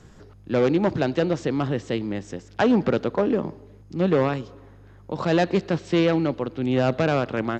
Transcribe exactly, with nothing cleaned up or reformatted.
Lo venimos planteando hace más de seis meses. ¿Hay un protocolo? No lo hay. Ojalá que esta sea una oportunidad para remar.